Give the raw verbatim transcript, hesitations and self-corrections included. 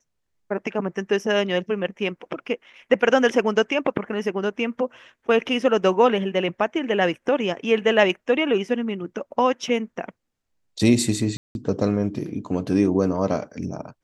Prácticamente entonces se dañó del primer tiempo, porque, de perdón, del segundo tiempo, porque en el segundo tiempo fue el que hizo los dos goles, el del empate y el de la victoria. Y el de la victoria lo hizo en el minuto ochenta. Sí, sí, sí, sí, totalmente. Y como te digo, bueno, ahora la,